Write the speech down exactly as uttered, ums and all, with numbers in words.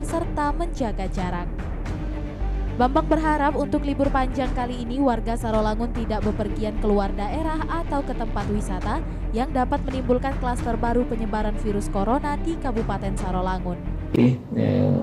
serta menjaga jarak. Bambang berharap untuk libur panjang kali ini warga Sarolangun tidak bepergian keluar daerah atau ke tempat wisata yang dapat menimbulkan klaster baru penyebaran virus corona di Kabupaten Sarolangun.